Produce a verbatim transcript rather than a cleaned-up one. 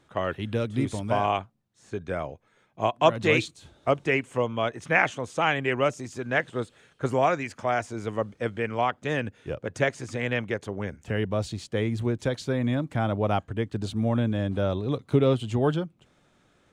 card. He dug deep on Spa that. Sidel. Uh, update update from uh, it's National Signing Day. Rusty sitting next to us because a lot of these classes have, have been locked in, yep. but Texas A and M gets a win. Terry Bussey stays with Texas A and M, kind of what I predicted this morning. And uh, look, kudos to Georgia.